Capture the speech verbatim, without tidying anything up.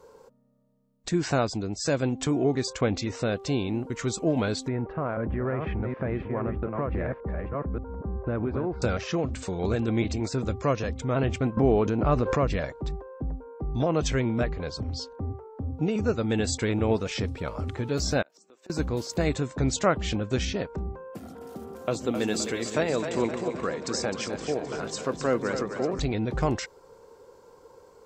two thousand seven to August twenty thirteen, which was almost the entire duration of phase one of the project. There was also a shortfall in the meetings of the project management board and other project monitoring mechanisms. Neither the ministry nor the shipyard could assess the physical state of construction of the ship, as the ministry failed to incorporate essential formats for progress reporting in the contract.